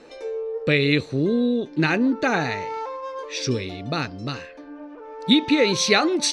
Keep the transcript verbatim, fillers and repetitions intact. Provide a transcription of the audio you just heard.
北湖南带水漫漫，一片响起